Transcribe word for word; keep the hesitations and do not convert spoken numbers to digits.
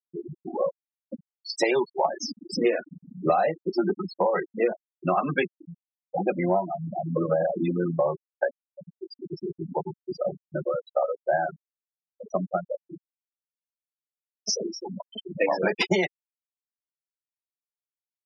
well, sales-wise, it's here, right? It's a different story here. You know, I'm a big, don't get me wrong, I'm, I'm aware, you live about tech, this is important because I've never started a band, but sometimes I think say so much. Exactly.